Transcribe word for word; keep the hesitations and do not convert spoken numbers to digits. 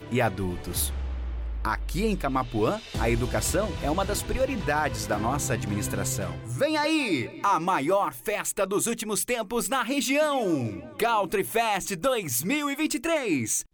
e adultos. Aqui em Camapuã, a educação é uma das prioridades da nossa administração. Vem aí a maior festa dos últimos tempos na região, Country Fest dois mil e vinte e três.